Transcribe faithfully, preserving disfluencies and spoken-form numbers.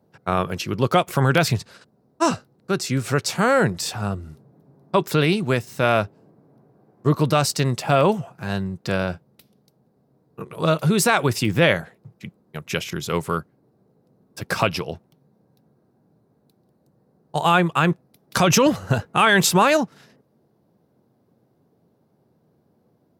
Um, and she would look up from her desk and, ah, good, you've returned. Um, hopefully with uh, Rukeldust in tow. And, uh, well, who's that with you there? She you know, gestures over to Cudgel. Well, I'm, I'm Cudgel, Iron Smile.